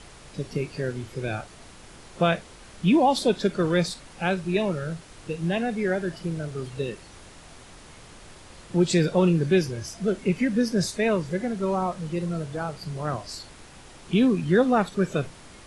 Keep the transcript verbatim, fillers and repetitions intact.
to take care of you for that. But you also took a risk as the owner that none of your other team members did, which is owning the business. Look, if your business fails, they're going to go out and get another job somewhere else. You, you're left with a